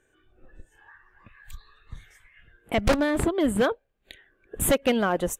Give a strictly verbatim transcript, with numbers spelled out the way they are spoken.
Abomasum is the second largest.